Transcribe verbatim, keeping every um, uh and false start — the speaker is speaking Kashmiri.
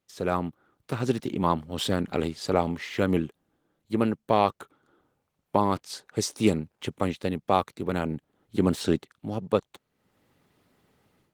السلام تہٕ حضرت امام حسین علیہ السلام شٲمِل۔ یِمن پاک پانژھ ہستین چھِ پنجتن پاک تہِ ونان، یِمن سۭتۍ محبت